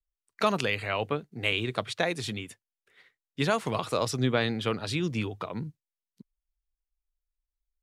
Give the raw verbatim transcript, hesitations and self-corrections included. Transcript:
Kan het leger helpen? Nee, de capaciteit is er niet. Je zou verwachten, als het nu bij een, zo'n asieldeal kan,